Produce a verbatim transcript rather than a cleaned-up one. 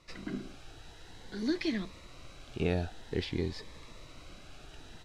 Look at him. Yeah, there she is.